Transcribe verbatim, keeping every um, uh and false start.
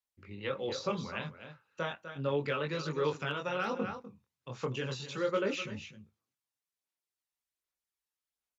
Wikipedia or somewhere that Noel Gallagher's a real fan of that album, or From Genesis to Revelation.